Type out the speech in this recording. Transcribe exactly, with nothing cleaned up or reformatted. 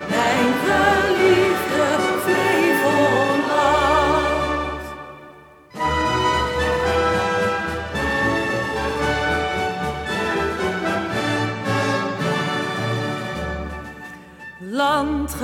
Mijn geliefde Flevoland. Land